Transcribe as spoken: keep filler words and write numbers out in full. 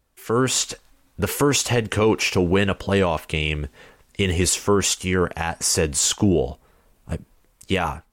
first the first head coach to win a playoff game in his first year at said school. I, yeah,